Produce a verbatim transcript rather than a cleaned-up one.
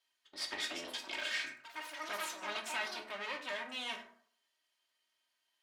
especially into the ocean. That's an exciting career journey.